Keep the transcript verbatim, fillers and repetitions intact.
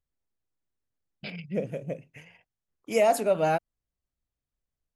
Iya, suka banget.